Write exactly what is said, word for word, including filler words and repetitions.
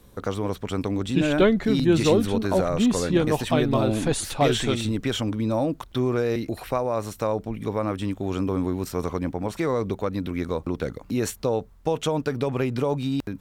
za każdą rozpoczętą godzinę denke, i dziesięć złotych za szkolenie. Jesteśmy jedną z pierwszych, jeśli nie pierwszą gminą, której uchwała została opublikowana w Dzienniku Urzędowym Województwa Zachodniopomorskiego, dokładnie drugiego lutego. Jest to początek dobrej drogi.